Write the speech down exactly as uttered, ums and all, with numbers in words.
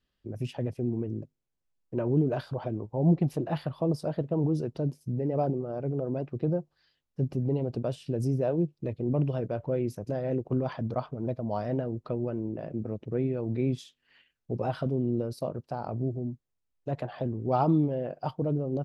مفيش حاجه فيه ممله، من اوله لاخره حلو. هو ممكن في الاخر خالص، في اخر كام جزء ابتدت الدنيا بعد ما راجنر مات وكده، ابتدت الدنيا ما تبقاش لذيذه قوي، لكن برضه هيبقى كويس. هتلاقي عياله كل واحد راح مملكه معينه وكون امبراطوريه وجيش، وبقى خدوا الصقر بتاع ابوهم. لا كان حلو. وعم اخو راجنر